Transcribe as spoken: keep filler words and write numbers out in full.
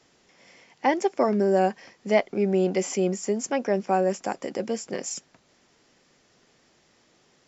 And a formula that remained the same since my grandfather started the business.